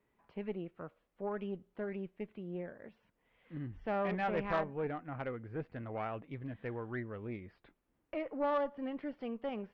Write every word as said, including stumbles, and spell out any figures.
activity for forty, thirty, fifty years. Mm. So and now they, they probably don't know how to exist in the wild, even if they were re-released. It, well, it's an interesting thing.